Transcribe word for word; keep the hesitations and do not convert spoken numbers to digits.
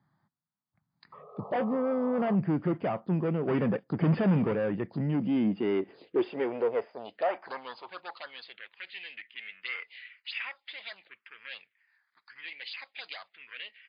뻐근한 그, 그렇게 아픈 거는 오히려 그 괜찮은 거래요. 이제 근육이 이제 열심히 운동했으니까 그러면서 회복하면서 더 커지는 느낌인데, 샤프한 고통은 굉장히 막 샤프하게 아픈 거는